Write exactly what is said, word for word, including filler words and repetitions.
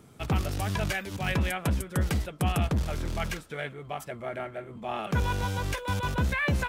Das war der Band bei Lehrer zu drüben, der Bar, also Backes, du hast den Börder, wenn du Bar.